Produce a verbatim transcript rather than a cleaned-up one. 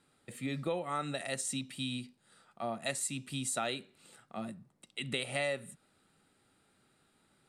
If you go on the S C P uh, S C P site, uh, they have